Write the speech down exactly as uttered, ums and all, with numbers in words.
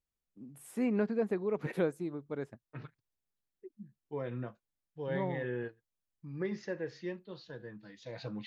Sí, no estoy tan seguro, pero sí, voy por esa. Pues no, fue en No, el mil setecientos setenta y seis, hace mucho.